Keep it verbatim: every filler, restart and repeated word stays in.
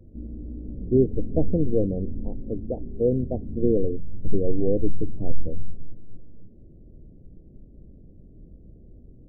She was the second woman after Jacqueline Basrieli to be awarded the title.